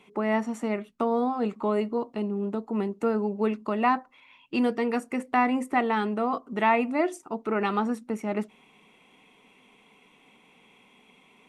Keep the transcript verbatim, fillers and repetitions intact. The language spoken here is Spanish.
puedas hacer todo el código en un documento de Google Colab y no tengas que estar instalando drivers o programas especiales.